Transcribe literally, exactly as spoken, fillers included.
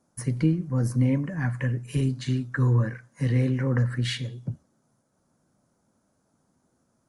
The city was named after A. G. Gower, a railroad official.